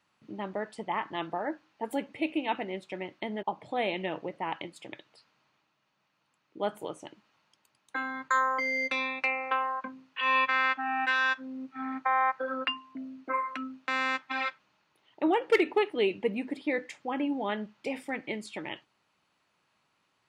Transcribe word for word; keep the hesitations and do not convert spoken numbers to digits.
number to that number. That's like picking up an instrument and then I'll play a note with that instrument. Let's listen. It went pretty quickly, but you could hear twenty-one different instruments.